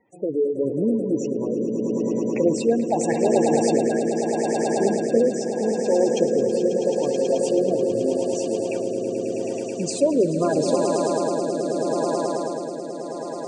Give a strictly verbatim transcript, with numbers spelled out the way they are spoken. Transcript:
de dos mil diecinueve creció en pasajeros nacionales un tres punto ocho por ciento con relación a dos mil dieciocho y solo en marzo